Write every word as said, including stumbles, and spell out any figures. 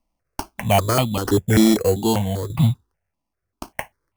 Bàbá àgbà ti pé ọgọ́rùn-ún ọdún.